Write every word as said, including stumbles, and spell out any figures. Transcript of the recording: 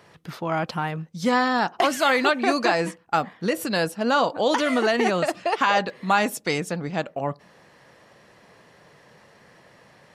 before our time. Yeah. Oh, sorry, not you guys. Uh, listeners, hello. Older millennials had MySpace and we had Orkut.